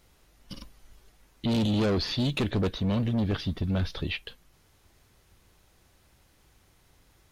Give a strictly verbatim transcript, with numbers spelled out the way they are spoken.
Il y a aussi quelques bâtiments de l'université de Maastricht.